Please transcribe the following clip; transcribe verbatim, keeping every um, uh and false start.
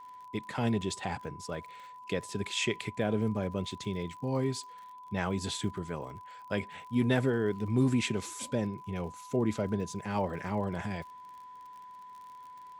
It kind of just happens. Like, gets to the shit kicked out of him by a bunch of teenage boys. Now he's a supervillain. Like, you never, the movie should have spent, you know, forty-five minutes, an hour, an hour and a half